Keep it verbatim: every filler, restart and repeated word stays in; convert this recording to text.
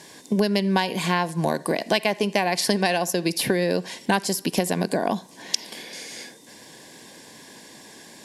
women might have more grit. Like, I think that actually might also be true, not just because I'm a girl.